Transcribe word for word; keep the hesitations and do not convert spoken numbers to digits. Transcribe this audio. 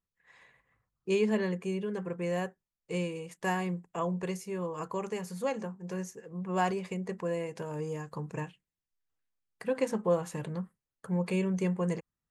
Y ellos al adquirir una propiedad eh, está en- a un precio acorde a su sueldo. Entonces, varia gente puede todavía comprar. Creo que eso puedo hacer, ¿no? Como que ir un tiempo en el...